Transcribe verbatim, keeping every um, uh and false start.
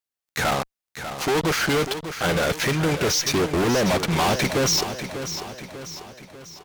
K. Vorgeführt, eine Erfindung des Tiroler Mathematikers